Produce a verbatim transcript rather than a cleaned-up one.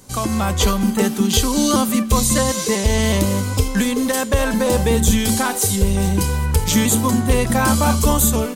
Comme ma chum, t'es toujours envie posséder l'une des belles bébés du quartier, juste pour me capable de consoler.